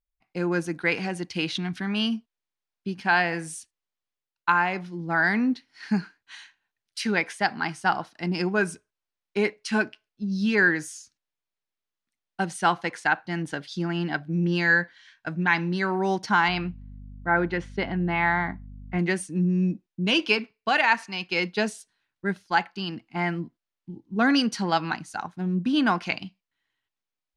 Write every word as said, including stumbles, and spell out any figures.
it was a great hesitation for me because I've learned to accept myself. And it was, it took years of self-acceptance, of healing, of mirror, of my mural time where I would just sit in there and just n- naked, butt ass naked, just reflecting and learning to love myself and being okay.